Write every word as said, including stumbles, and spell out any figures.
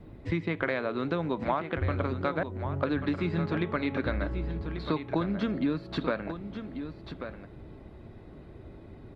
டிசீஸே கிடையாது. அது வந்து அவங்க மார்க்கெட் பண்றதுக்காக அது டிசீஸ்னு சொல்லி பண்ணிட்டு இருக்காங்க. ஸோ கொஞ்சம் யோசிச்சு பாருங்க, கொஞ்சம் யோசிச்சு பாருங்க.